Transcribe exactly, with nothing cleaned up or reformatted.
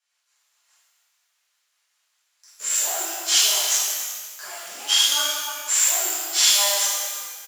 Замечательно, конечно, замечательно.